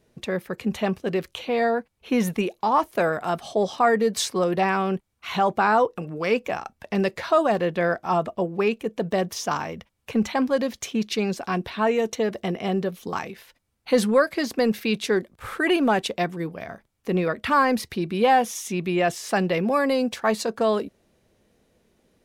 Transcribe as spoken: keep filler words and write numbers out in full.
Center for Contemplative Care. He's the author of Wholehearted, Slow Down, Help Out, and Wake Up, and the co-editor of Awake at the Bedside, Contemplative Teachings on Palliative and End of Life. His work has been featured pretty much everywhere. The New York Times, P B S, C B S Sunday Morning, Tricycle.